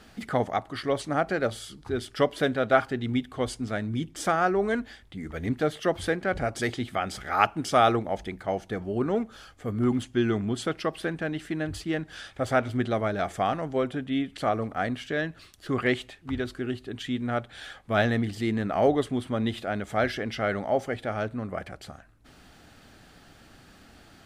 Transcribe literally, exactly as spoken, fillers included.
Mietkauf abgeschlossen hatte. Das, das Jobcenter dachte, die Mietkosten seien Mietzahlungen. Die übernimmt das Jobcenter. Tatsächlich waren es Ratenzahlungen auf den Kauf der Wohnung. Vermögensbildung muss das Jobcenter nicht finanzieren. Das hat es mittlerweile erfahren und wollte die Zahlung einstellen. Zu Recht, wie das Gericht entschieden hat, weil nämlich sehenden Auges muss man nicht eine falsche Entscheidung aufrechterhalten und weiterzahlen.